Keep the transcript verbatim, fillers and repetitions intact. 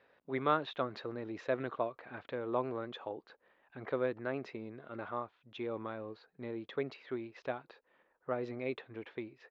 We marched on till nearly seven o'clock after a long lunch halt, and covered nineteen and a half geomiles, nearly twenty-three stat, rising eight hundred feet.